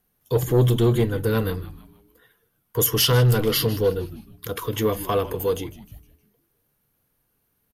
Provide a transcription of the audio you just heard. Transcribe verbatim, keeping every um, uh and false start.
O wpół do drugiej nad ranem posłyszałem nagle szum wody. Nadchodziła fala powodzi.